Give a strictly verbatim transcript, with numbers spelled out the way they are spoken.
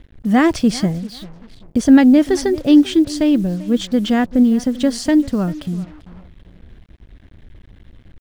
That, he says, is a magnificent ancient saber which the Japanese have just sent to our king.